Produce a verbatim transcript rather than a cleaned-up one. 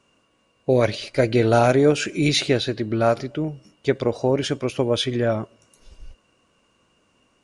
Ο αρχικαγκελάριος ίσιασε την πλάτη του και προχώρησε προς το Βασιλιά.